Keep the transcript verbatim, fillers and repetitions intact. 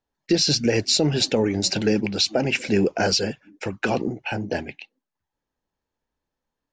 This has led some historians to label the Spanish flu as a "forgotten pandemic".